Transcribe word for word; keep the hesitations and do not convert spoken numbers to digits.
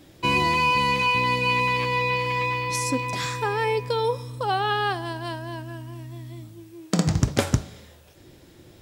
สุดท้ายก็